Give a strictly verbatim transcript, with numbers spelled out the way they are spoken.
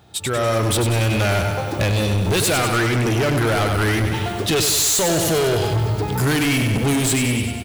drums, and then uh, and then this Al Green, the younger Al Green, just soulful, gritty, bluesy